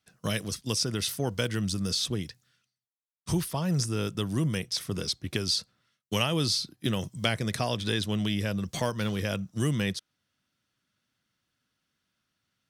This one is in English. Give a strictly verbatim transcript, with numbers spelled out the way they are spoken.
right? With, let's say there's four bedrooms in this suite. Who finds the the roommates for this? Because when I was, you know, back in the college days when we had an apartment and we had roommates,